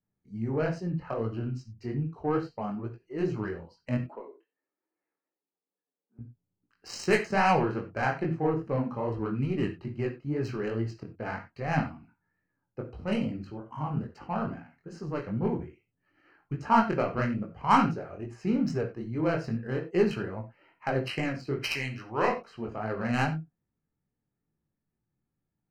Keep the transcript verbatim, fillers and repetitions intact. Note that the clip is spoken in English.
U S intelligence didn't correspond with Israel's, end quote. Six hours of back and forth phone calls were needed to get the Israelis to back down. The planes were on the tarmac. This is like a movie. We talked about bringing the pawns out. It seems that the U S and Israel had a chance to exchange rooks with Iran.